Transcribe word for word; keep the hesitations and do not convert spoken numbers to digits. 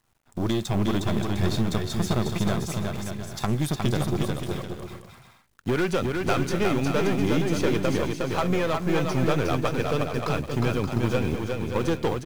우리의 정부를 향해 배신적 처사라고 비난했습니다. 장규석 기자가 보도했습니다. 열흘 전 남측의 용단을 예의주시하겠다며 한미연합훈련 중단을 압박했던 북한 김여정 국무장이 어제 또